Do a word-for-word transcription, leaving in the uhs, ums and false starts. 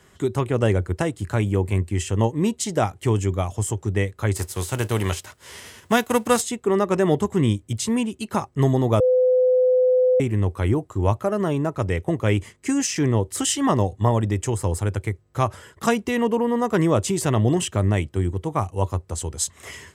東京大学大気海洋研究所の道田教授が補足で解説をされておりました。マイクロプラスチックの中でも特にいちミリ以下のものがいるのかよくわからない中で、今回九州の対馬の周りで調査をされた結果、海底の泥の中には小さなものしかないということが分かったそうです。